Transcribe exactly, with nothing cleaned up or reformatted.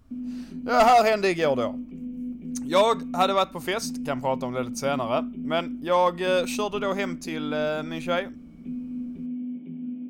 Ja, här hände igår då. Jag hade varit på fest, kan prata om det lite senare. Men jag eh, körde då hem till eh, min tjej.